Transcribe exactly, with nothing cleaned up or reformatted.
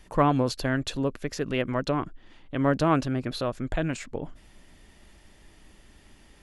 Cromwell's turn to look fixedly at Mordaunt, and Mordaunt to make himself impenetrable.